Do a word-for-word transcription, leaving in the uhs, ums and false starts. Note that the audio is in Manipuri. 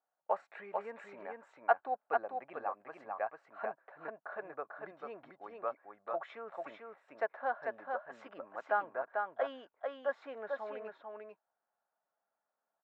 ꯑꯣꯁꯇ꯭ꯔꯦꯂꯤꯌꯟꯁꯤꯡꯅ ꯑꯇꯣꯞꯄ ꯂꯝꯗꯒꯤ ꯂꯥꯛꯄꯁꯤꯡꯗ ꯍꯟꯊꯅ ꯈꯟꯕ ꯃꯤꯠꯌꯦꯡꯒꯤ ꯑꯣꯏꯕ ꯊꯧꯁꯤꯜꯁꯤꯡ ꯆꯠꯊꯍꯟꯕ ꯑꯁꯤꯒꯤ ꯃꯇꯥꯡꯗ ꯑꯩ ꯇꯁꯦꯡꯅ ꯁꯥꯎꯅꯤꯡꯉꯤ꯫